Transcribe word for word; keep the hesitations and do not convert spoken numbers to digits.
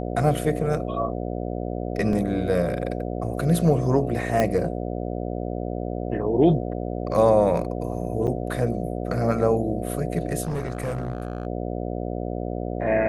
انا الفكره ان ال هو كان اسمه الهروب لحاجه. الهروب. اه، هروب كلب، انا لو فاكر اسم الكلب.